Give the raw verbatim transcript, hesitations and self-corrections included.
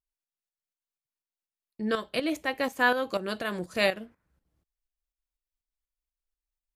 No, él está casado con otra mujer.